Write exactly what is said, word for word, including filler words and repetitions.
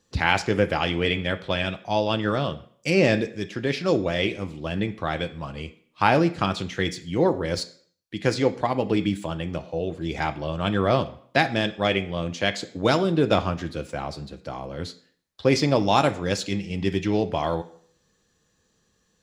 task of evaluating their plan all on your own. And the traditional way of lending private money highly concentrates your risk because you'll probably be funding the whole rehab loan on your own. That meant writing loan checks well into the hundreds of thousands of dollars, placing a lot of risk in individual borrowers